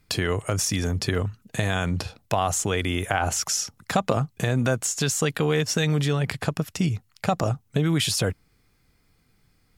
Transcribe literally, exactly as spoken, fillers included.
two of season two. And Boss Lady asks, cuppa. And that's just like a way of saying, would you like a cup of tea? Cuppa. Maybe we should start